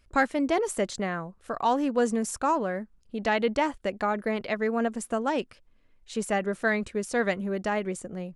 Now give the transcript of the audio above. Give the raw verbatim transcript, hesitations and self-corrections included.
Parfen Denisich now, for all he was no scholar, he died a death that God grant every one of us the like, she said, referring to a servant who had died recently.